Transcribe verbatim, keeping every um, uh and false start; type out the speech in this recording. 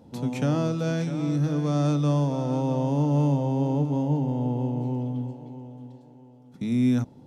تك عليه ولا في